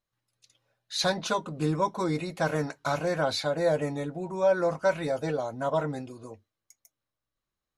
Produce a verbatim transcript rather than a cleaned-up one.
Santxok Bilboko hiritarren harrera sarearen helburua lorgarria dela nabarmendu du.